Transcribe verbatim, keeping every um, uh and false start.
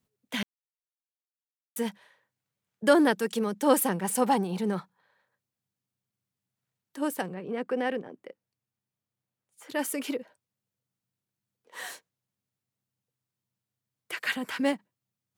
どんな時も父さんがそばにいるの。父さんがいなくなるなんて辛すぎる。だからダメ。